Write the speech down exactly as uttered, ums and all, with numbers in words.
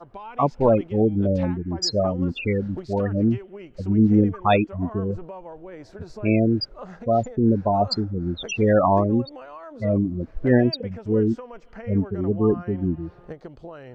upright old man that he saw in the chair before him, of medium height and girth, his hands clasping the bosses of his chair arms, and an appearance of great and deliberate dignity.